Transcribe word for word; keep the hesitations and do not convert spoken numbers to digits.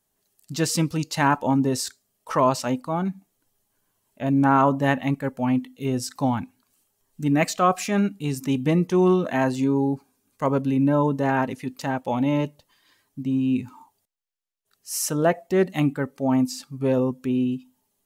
just simply tap on this cross icon, and now that anchor point is gone. The next option is the bin tool. As you probably know that if you tap on it, the selected anchor points will be